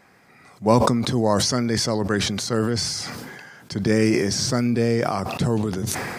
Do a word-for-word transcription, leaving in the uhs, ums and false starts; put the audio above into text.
Welcome to our Sunday celebration service. Today is Sunday, October the